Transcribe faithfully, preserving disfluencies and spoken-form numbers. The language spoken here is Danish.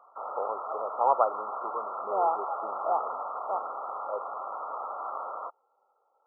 i forhold til det her samarbejde mellem klubberne med ja. F C. Ja. Ja. At